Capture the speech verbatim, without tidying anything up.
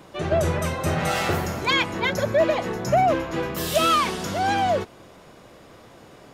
Yes, now go through it. Woo! Yes! Woo!